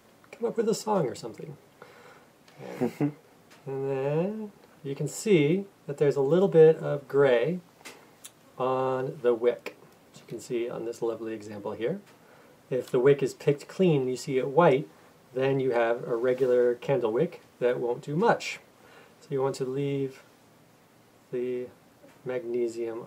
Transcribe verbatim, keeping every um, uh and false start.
come up with a song or something. And, and then you can see that there's a little bit of gray on the wick, as you can see on this lovely example here. If the wick is picked clean and you see it white, then you have a regular candle wick that won't do much. So you want to leave the magnesium